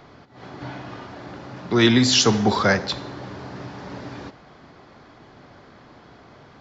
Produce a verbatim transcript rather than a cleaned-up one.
плейлист чтоб бухать